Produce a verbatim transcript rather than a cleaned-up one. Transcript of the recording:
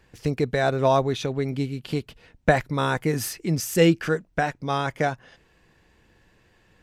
Think about it. I wish I win Giga Kick back markers in secret back marker.